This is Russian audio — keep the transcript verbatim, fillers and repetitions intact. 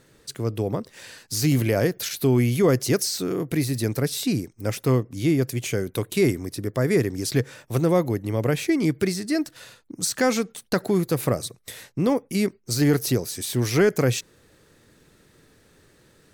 дома заявляет, что ее отец президент России, на что ей отвечают: окей, мы тебе поверим, если в новогоднем обращении президент скажет такую-то фразу. Ну и завертелся сюжет.